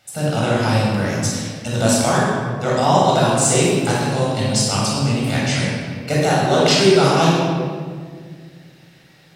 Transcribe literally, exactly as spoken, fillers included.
than other high-end brands. And the best part? They're all about safe, ethical, and responsible manufacturing. Get that luxury vibe